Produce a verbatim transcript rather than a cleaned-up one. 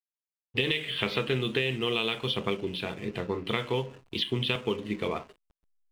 Denek jasaten dute nola halako zapalkuntza eta kontrako hizkuntza politika bat.